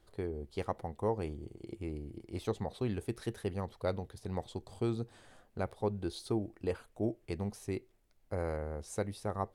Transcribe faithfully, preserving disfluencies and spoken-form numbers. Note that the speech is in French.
que, qui rappe encore, et, et, et sur ce morceau, il le fait très très bien en tout cas. Donc c'est le morceau Creuse, la prod de So Lerco, et donc c'est euh, Salut ça rappe